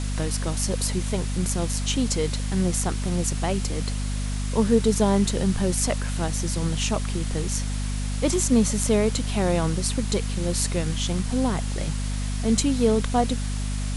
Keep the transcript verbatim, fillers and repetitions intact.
those gossips who think themselves cheated unless something is abated, or who design to impose sacrifices on the shopkeepers, it is necessary to carry on this ridiculous skirmishing politely, and to yield by de